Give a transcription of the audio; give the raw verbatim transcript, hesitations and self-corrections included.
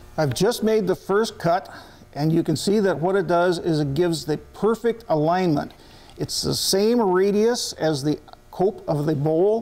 I've just made the first cut, and you can see that what it does is it gives the perfect alignment. It's the same radius as the cope of the bowl.